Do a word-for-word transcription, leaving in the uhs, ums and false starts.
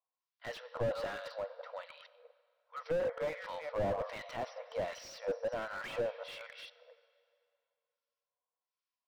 As we close out twenty twenty, we're very grateful for all the fantastic guests who have been on our show this year.